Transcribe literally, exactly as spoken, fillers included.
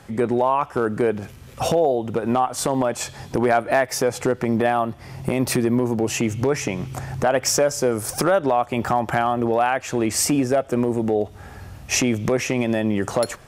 a good lock or a good hold, but not so much that we have excess dripping down into the movable sheaf bushing. That excessive thread locking compound will actually seize up the movable sheaf bushing, and then your clutch